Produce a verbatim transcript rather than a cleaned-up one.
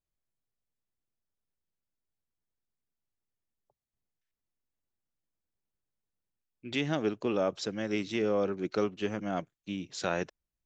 जी हाँ, बिल्कुल आप समय लीजिए और विकल्प जो है मैं आपकी सहायता